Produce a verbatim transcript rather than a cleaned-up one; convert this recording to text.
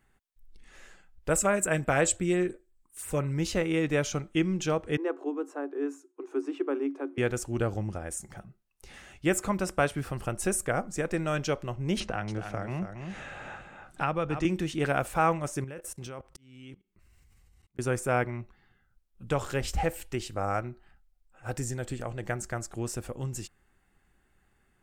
Das war jetzt ein Beispiel von Michael, der schon im Job in der Probezeit ist und für sich überlegt hat, wie er das Ruder rumreißen kann. Jetzt kommt das Beispiel von Franziska. Sie hat den neuen Job noch nicht angefangen, angefangen. aber bedingt durch ihre Erfahrung aus dem letzten Job, die, wie soll ich sagen, doch recht heftig waren, hatte sie natürlich auch eine ganz, ganz große Verunsicherung.